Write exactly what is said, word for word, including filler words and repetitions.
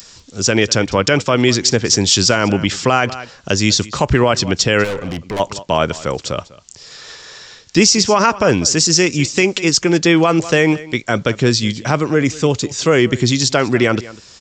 as any attempt to identify music snippets in Shazam will be flagged as use of copyrighted material and be blocked by the filter. This is what happens. This is it. You think it's going to do one thing because you haven't really thought it through, because you just don't really understand.